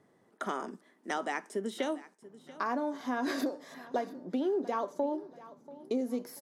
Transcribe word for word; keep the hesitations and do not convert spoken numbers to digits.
calm. Now back to the show. I don't have, like, being doubtful is